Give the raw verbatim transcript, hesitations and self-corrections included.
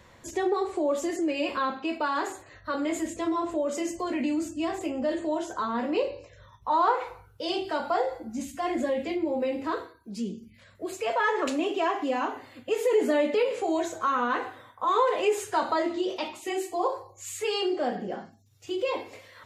System of forces में आपके पास हमने सिस्टम ऑफ फोर्सेस को रिड्यूस किया सिंगल फोर्स आर में और एक कपल जिसका रिजल्टेंट मोमेंट था जी। उसके बाद हमने क्या किया, इस रिजल्टेंट फोर्स आर और इस कपल की एक्सिस को सेम कर दिया, ठीक है।